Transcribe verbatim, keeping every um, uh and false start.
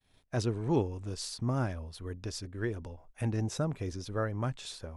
As a rule, the smiles were disagreeable, and in some cases very much so.